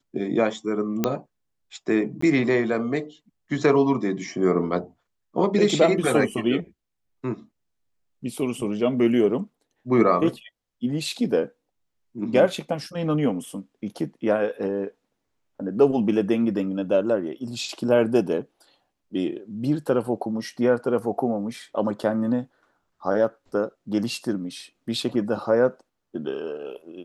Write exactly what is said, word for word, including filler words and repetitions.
e, yaşlarında işte biriyle evlenmek güzel olur diye düşünüyorum ben. Ama bir de Peki ben şeyi bir soru merak ediyorum. sorayım. Hı, Bir soru soracağım, bölüyorum. buyur abi. Peki ilişkide Hı hı. gerçekten şuna inanıyor musun? İki ya e, hani davul bile dengi dengine derler ya, ilişkilerde de bir, bir taraf okumuş, diğer taraf okumamış ama kendini hayatta geliştirmiş, bir şekilde hayat e,